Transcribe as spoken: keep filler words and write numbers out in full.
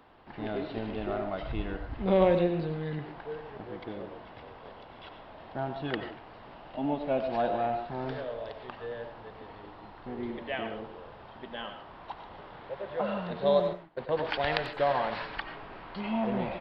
You know, zoomed in on like Peter. No, I didn't zoom in. Okay, good. Round two. Almost got to light last time. Yeah, like do this and then do Keep it down. Keep it down. Oh, until, until the flame is gone. Damn it.